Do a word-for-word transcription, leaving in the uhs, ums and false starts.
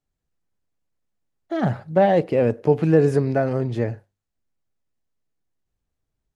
Heh, belki evet popülerizmden önce.